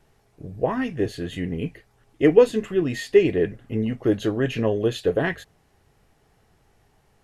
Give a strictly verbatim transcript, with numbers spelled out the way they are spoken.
Why this is unique, it wasn't really stated in Euclid's original list of axes.